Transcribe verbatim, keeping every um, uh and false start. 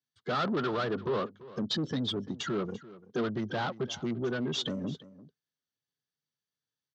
If God were to write a book, then two things would be true of it. There would be that which we would understand,